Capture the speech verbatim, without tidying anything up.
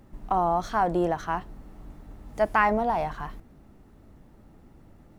อ๋อข่าวดีเหรอคะจะตายเมื่อไหร่อะคะ